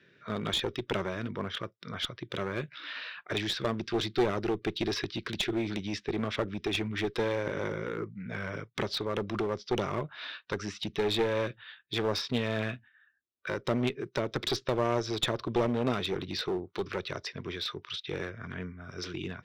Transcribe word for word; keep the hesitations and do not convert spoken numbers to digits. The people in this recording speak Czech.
našel ty pravé, nebo našla, našla ty pravé. A když už se vám vytvoří to jádro pěti, deseti klíčových lidí, s kterými fakt víte, že můžete e, e, pracovat a budovat to dál, tak zjistíte, že, že vlastně tam ta, ta představa ze začátku byla mylná, že lidi jsou podvraťáci, nebo že jsou prostě, já nevím, zlí.